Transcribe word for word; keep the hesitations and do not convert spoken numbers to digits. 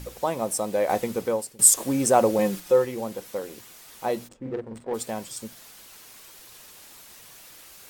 But playing on Sunday, I think the Bills can squeeze out a win thirty-one to thirty. I had two different force down just in